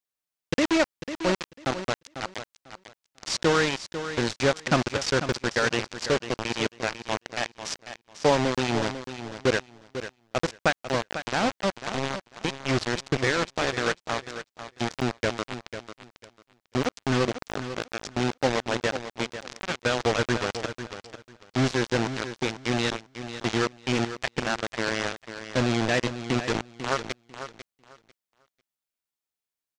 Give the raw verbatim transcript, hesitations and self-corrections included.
maybe a story story has just come to the surface regarding social media platform X, formerly Twitter. Other platforms now allow users to verify their account using government. What's notable is that this new form of identity is available everywhere. Users in the European Union, the European Economic Area, and the United Kingdom are